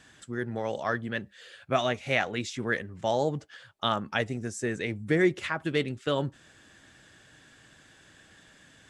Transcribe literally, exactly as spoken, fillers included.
weird moral argument about like, hey, at least you were involved. Um, I think this is a very captivating film.